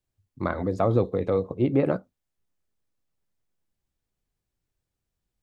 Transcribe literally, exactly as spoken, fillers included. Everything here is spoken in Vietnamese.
Mảng về giáo dục thì tôi ít biết đó.